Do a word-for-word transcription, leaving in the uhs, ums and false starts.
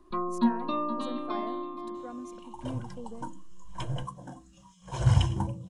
The sky was on fire with the promise of a beautiful day.